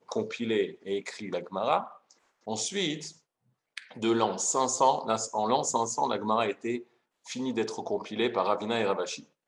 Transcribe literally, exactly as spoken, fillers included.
compilé et écrit la Gemara. Ensuite, de l'an cinq cents, en l'an cinq cents, la Gemara a été finie d'être compilée par Ravina et Rav Ashi.